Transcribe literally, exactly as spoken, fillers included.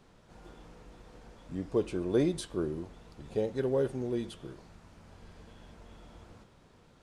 you put your lead screw, you can't get away from the lead screw.